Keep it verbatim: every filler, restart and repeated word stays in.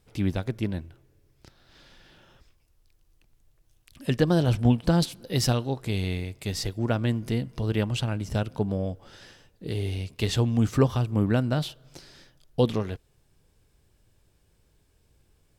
actividad que tienen. El tema de las multas es algo que, que seguramente podríamos analizar como eh, que son muy flojas, muy blandas. Otros les